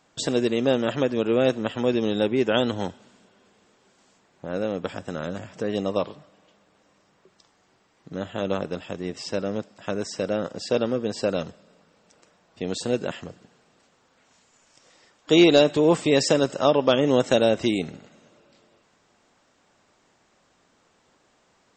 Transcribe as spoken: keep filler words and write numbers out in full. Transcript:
مسند الإمام أحمد من رواية محمود بن لبيد عنه، هذا ما بحثنا عنه يحتاج نظر. ما حال هذا الحديث؟ سلمة حدث سلام سلمة بن سلام في مسند أحمد. قيل توفي سنة أربع وثلاثين،